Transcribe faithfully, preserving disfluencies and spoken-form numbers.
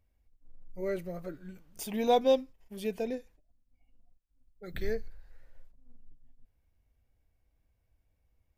Ouais, je me rappelle. Celui-là même, vous y êtes allé? Ok.